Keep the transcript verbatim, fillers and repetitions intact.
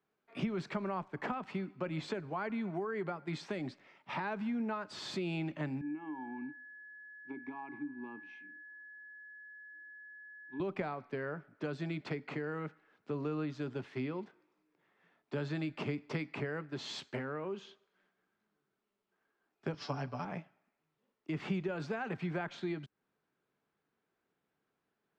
he was coming off the cuff, he, but he said, why do you worry about these things? Have you not seen and known the God who loves you? Look out there. Doesn't he take care of the lilies of the field? Doesn't he take care of the sparrows that fly by? If he does that, if you've actually observed,